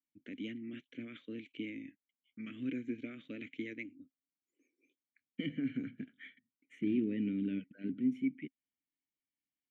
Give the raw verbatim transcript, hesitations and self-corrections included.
darían más trabajo del que, más horas de trabajo de las que ya tengo. Sí, bueno, la verdad al principio